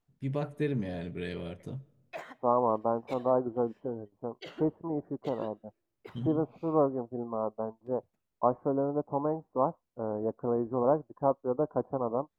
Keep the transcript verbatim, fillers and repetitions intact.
Bir bak derim yani Braveheart'a. Tamam abi, ben sana daha güzel bir şey önereceğim. Catch Me If You Can abi. Hı hı. Steven Spielberg'in filmi abi bence. Başrollerinde Tom Hanks var. E, yakalayıcı olarak. DiCaprio da kaçan adam.